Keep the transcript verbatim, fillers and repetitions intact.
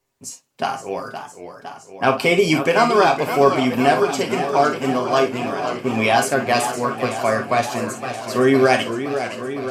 Dot org. Now, Katie, you've been on the route before, but you've never taken part in the lightning round when we ask our guests four quick fire questions. So are you ready?